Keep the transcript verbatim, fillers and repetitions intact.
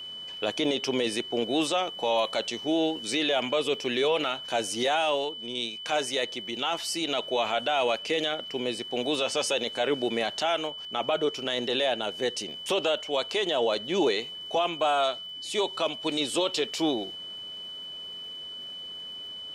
lakini tumezipunguza kwa wakati huu zile ambazo tuliona kazi yao ni kazi ya kibinafsi na kuwahadaa wa Kenya. Tumezipunguza sasa ni karibu mia tano, na bado tunaendelea na vetting so that wa Kenya wajue kwamba sio kampuni zote tu